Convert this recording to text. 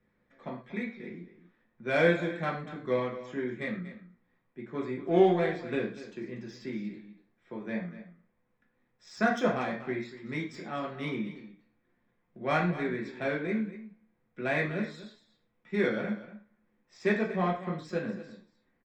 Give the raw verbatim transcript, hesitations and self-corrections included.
completely those who come to God through him, because he always lives to intercede for them. Such a high priest meets our need, one who is holy, blameless, pure, set apart from sinners,